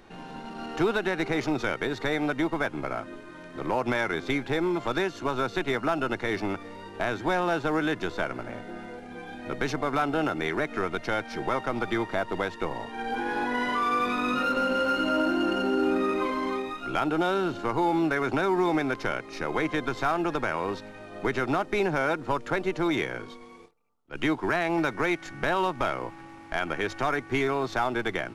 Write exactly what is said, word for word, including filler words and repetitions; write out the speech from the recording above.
To the dedication service came the Duke of Edinburgh. The Lord Mayor received him, for this was a City of London occasion, as well as a religious ceremony. The Bishop of London and the rector of the church welcomed the Duke at the west door. Londoners, for whom there was no room in the church, awaited the sound of the bells, which have not been heard for twenty-two years. The Duke rang the great bell of Bow, and the historic peal sounded again.